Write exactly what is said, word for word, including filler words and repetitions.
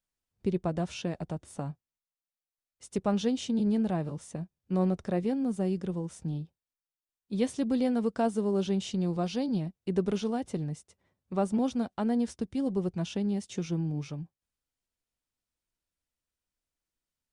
перепадавшее от отца. Степан женщине не нравился, но он откровенно заигрывал с ней. Если бы Лена выказывала женщине уважение и доброжелательность, возможно, она не вступила бы в отношения с чужим мужем.